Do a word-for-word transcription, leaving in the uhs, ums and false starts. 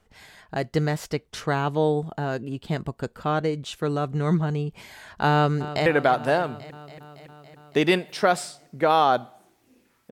Uh, domestic travel, uh, you can't book a cottage for love nor money. Um, and about them. They didn't trust God